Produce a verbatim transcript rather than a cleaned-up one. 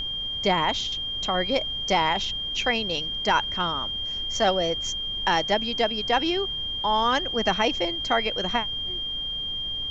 dash target dash training dot com. So it's uh, www on with a hyphen, target with a hyphen,